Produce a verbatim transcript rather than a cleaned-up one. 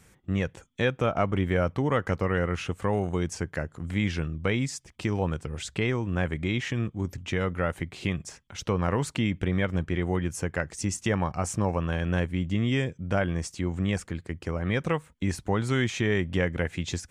Нет, это аббревиатура, которая расшифровывается как Vision-Based Kilometer Scale Navigation with Geographic Hints, что на русский примерно переводится как «система, основанная на видении дальностью в несколько километров, использующая географические